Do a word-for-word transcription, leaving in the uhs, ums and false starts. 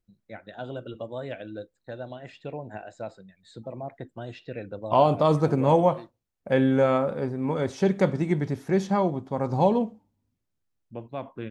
يعني اغلب البضائع اللي كذا ما يشترونها اساسا، يعني السوبر ماركت ما يشتري اه انت البضاعه قصدك ان هو هو ال- الم- الشركه بتيجي بتفرشها وبتوردها له. بالضبط.